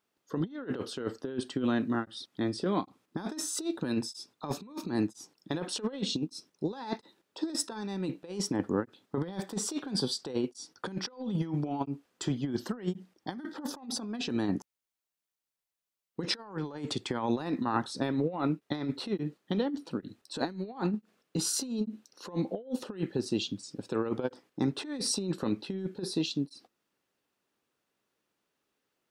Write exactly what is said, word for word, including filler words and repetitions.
From here it observed those two landmarks, and so on. Now this sequence of movements and observations led to this dynamic base network, where we have this sequence of states, control U one to U three, and we perform some measurements, which are related to our landmarks M one, M two, and M three. So M one is seen from all three positions of the robot, M two is seen from two positions,